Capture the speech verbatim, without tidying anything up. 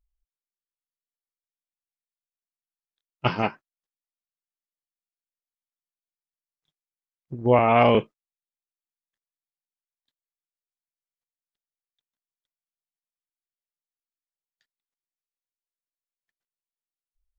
Ajá. Wow.